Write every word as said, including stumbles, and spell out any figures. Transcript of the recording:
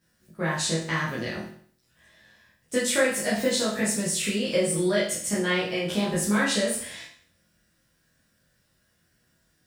Gratiot Avenue. Detroit's official Christmas tree is lit tonight in Campus Martius.